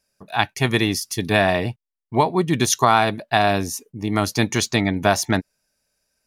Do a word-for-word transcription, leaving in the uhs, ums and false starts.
activities today, what would you describe as the most interesting investment?